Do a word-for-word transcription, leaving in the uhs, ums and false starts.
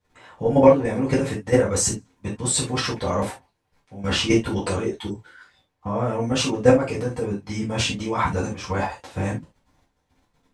وهم برضه بيعملوا كده في الدرع، بس بتبص في وشه بتعرفه ومشيته وطريقته. اه هو ماشي قدامك، ايه ده؟ انت دي ماشي، دي واحدة، ده مش واحد، فاهم؟